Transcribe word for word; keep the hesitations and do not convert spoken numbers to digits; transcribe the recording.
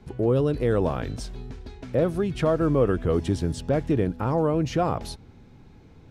Oil and Airlines. Every charter motor coach is inspected in our own shops.